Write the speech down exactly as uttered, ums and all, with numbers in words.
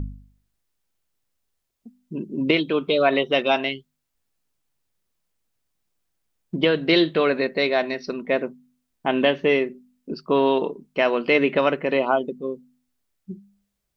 दिल टूटे वाले से गाने, जो दिल तोड़ देते हैं गाने सुनकर, अंदर से उसको क्या बोलते हैं, रिकवर करे हार्ट को।